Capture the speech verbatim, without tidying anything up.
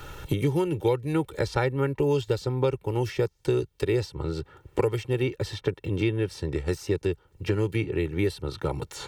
یِہُنٛد گۄڈٕنیُک اٮ۪ساینمنٹ اوس دسمبر کنوُہ شیتھ تہٕ ترٛےٚ ہَس منٛز پروبیشنری اسسٹنٹ انجینئر سٕنٛدِ حیثیتہٕ جنوٗبی ریلوییَس منٛز گٲمٕژ۔